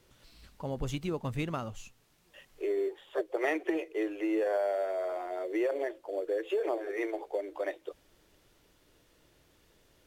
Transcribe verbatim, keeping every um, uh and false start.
como positivo confirmados. Exactamente, el día viernes, como te decía, nos decidimos con, con esto.